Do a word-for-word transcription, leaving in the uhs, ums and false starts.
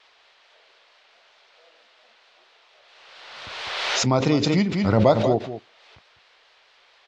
Смотреть фильм «Робокоп».